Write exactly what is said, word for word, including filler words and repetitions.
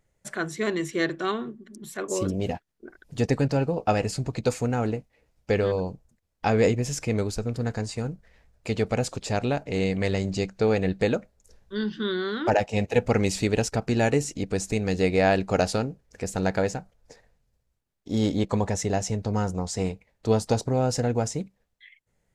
las canciones, ¿cierto? Es algo... Sí, mira, yo te cuento algo, a ver, es un poquito funable, pero a ve- hay veces que me gusta tanto una canción que yo para escucharla eh, me la inyecto en el pelo Ujú. para que entre por mis fibras capilares y pues tin, me llegue al corazón que está en la cabeza y, y como que así la siento más, no sé. ¿Tú has, tú has probado hacer algo así?